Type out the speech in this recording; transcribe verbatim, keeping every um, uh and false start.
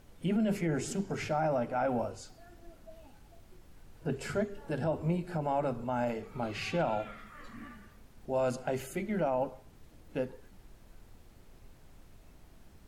Even if you're super shy like I was, the trick that helped me come out of my, my shell was I figured out that